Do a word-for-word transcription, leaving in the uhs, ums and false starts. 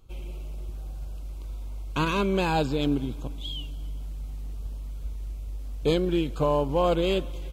اعم از امریکاست. امریکا وارد